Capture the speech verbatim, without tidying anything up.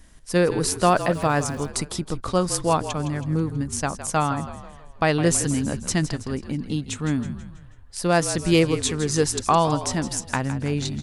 so it was thought advisable to keep a close watch on their movements outside by listening attentively in each room, so as to be able to resist all attempts at invasion.